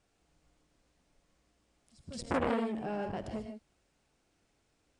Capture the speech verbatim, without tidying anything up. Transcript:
Just put in uh, that type.